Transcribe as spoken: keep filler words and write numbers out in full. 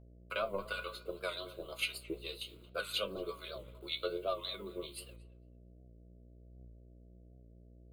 Prawo te rozpędzają się na wszystkie dzieci, bez żadnego wyjątku i bez żadnej różnicy.